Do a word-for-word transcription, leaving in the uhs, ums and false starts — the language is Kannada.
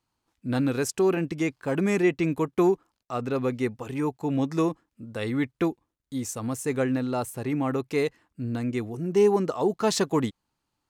ನನ್ ರೆಸ್ಟೋರೆಂಟ್ಗೆ ಕಡ್ಮೆ ರೇಟಿಂಗ್ ಕೊಟ್ಟು ಅದ್ರ ಬಗ್ಗೆ ಬರ್ಯೋಕ್ಕೂ ಮೊದ್ಲು ದಯ್ವಿಟ್ಟು ಈ ಸಮಸ್ಯೆಗಳ್ನೆಲ್ಲ ಸರಿ ಮಾಡೋಕೆ ನಂಗೆ ಒಂದೇ ಒಂದ್ ಅವ್ಕಾಶ ಕೊಡಿ.